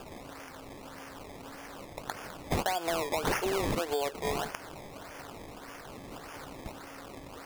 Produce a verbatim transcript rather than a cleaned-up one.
Самые большие животные.